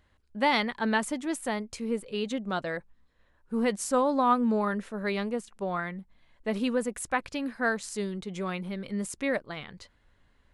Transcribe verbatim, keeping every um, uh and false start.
Then a message was sent to his aged mother, who had so long mourned for her youngest born, that he was expecting her soon to join him in the spirit land.